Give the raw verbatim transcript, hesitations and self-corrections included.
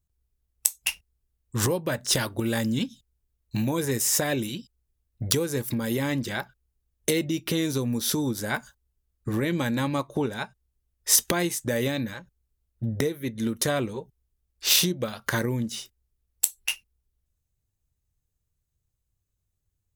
Robert Kyagulanyi, Moses Sali, Joseph Mayanja, Eddie Kenzo Musuuza, Rema Namakula, Spice Diana, David Lutalo, Shiba Karungi.